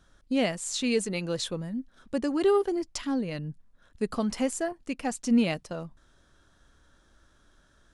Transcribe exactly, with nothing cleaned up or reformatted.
Yes, she is an Englishwoman, but the widow of an Italian, the Contessa di Castagneto.